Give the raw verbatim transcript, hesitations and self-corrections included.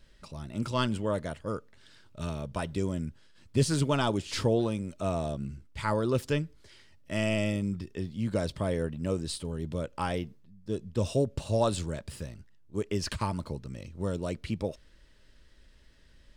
Incline. Incline is where I got hurt uh, by doing. This is when I was trolling um, powerlifting, and you guys probably already know this story, but I the the whole pause rep thing is comical to me, where like people